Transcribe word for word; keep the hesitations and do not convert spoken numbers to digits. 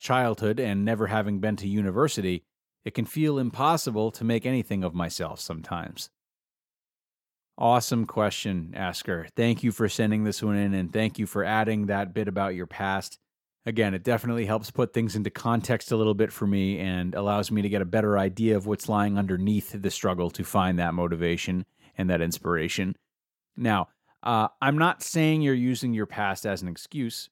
childhood and never having been to university, it can feel impossible to make anything of myself sometimes. Awesome question, Asker. Thank you for sending this one in, and thank you for adding that bit about your past. Again, it definitely helps put things into context a little bit for me and allows me to get a better idea of what's lying underneath the struggle to find that motivation and that inspiration. Now, uh, I'm not saying you're using your past as an excuse.